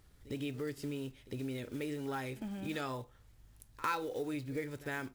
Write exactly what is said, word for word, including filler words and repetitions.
They gave birth to me. They gave me an amazing life. Mm-hmm. You know, I will always be grateful to them.